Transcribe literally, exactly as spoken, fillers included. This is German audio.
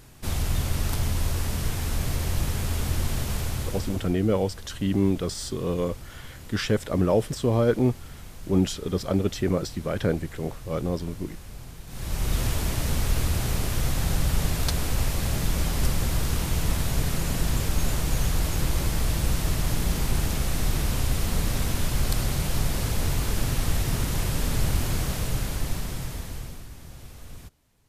Aus dem Unternehmen herausgetrieben, das äh, Geschäft am Laufen zu halten. Und das andere Thema ist die Weiterentwicklung. Also